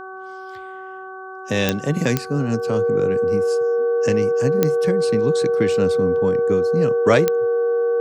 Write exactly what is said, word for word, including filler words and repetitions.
And anyhow, he's going on talking about it, and he's and he and he turns and he looks at Krishna at one point and goes, you know, right?